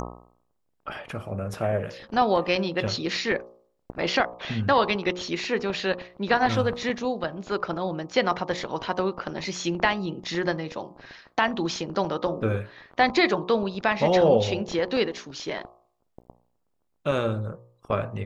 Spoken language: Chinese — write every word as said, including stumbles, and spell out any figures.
哎，这好难猜嘞。那我给你一个行，提示，没事儿。那嗯我给你个提示，就是你刚才说的嗯，蜘蛛、蚊子，可能我们见到它的时候，它都可能是形单影只的那种单独行动的动物，对，但这种动物一般是成群哦，结队的出现。嗯，坏，你